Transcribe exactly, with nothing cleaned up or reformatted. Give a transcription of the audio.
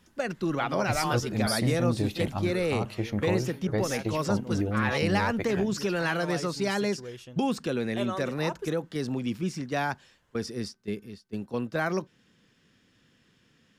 perturbadora, damas y caballeros. Si usted quiere ver este tipo de cosas, pues adelante, búsquelo en las redes sociales, búsquelo en el internet. Creo que es muy difícil ya, pues, este, este, encontrarlo.